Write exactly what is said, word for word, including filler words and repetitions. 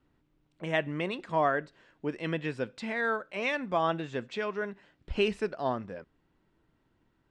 It had many cards with images of terror and bondage of children pasted on them.